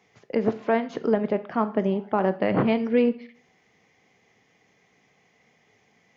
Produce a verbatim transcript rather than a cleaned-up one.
is a French limited company, part of the Henri